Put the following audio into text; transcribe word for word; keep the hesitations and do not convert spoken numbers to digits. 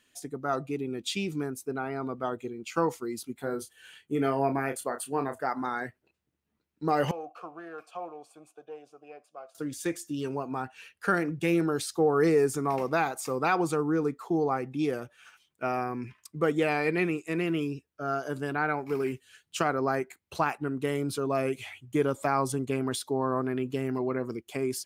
about getting achievements than I am about getting trophies, because, you know, on my Xbox One, I've got my my whole career total since the days of the Xbox three sixty and what my current gamer score is and all of that. So that was a really cool idea. Um, but yeah, in any, in any, uh, event, I don't really try to like platinum games or like get a thousand gamer score on any game or whatever the case.